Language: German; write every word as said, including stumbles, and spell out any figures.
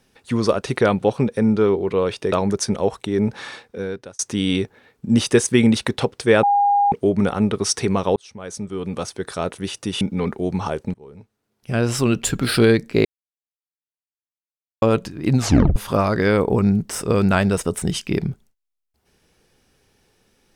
User-Artikel am Wochenende oder ich denke, darum wird es ihnen auch gehen, äh, dass die nicht deswegen nicht getoppt werden, oben ein anderes Thema rausschmeißen würden, was wir gerade wichtig finden und oben halten wollen. Ja, das ist so eine typische Info-Frage und äh, nein, das wird es nicht geben.